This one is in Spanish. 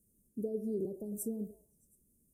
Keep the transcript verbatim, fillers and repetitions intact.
De allí la canción.